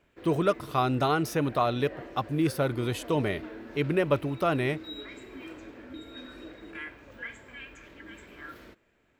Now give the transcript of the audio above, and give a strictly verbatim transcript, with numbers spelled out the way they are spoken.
تغلق خاندان سے متعلق اپنی سرگزشتوں میں ابن بطوطہ نے